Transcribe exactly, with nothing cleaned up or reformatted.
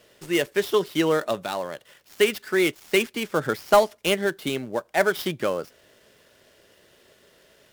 is the official healer of Valorant. Sage creates safety for herself and her team wherever she goes.